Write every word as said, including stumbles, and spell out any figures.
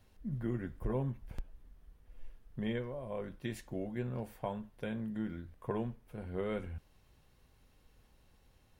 gullklump. Vi var ute i skogen og fant en gullklump hør.